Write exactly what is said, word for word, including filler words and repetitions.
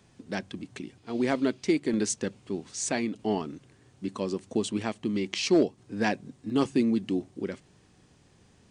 that to be clear. And we have not taken the step to sign on because, of course, we have to make sure that nothing we do would have